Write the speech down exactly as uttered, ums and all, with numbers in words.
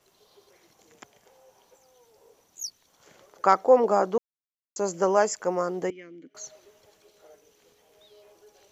в каком году создалась команда яндекс